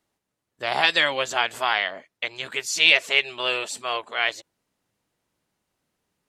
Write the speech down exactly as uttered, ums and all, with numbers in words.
The heather was on fire, and you could see a thin blue smoke rising.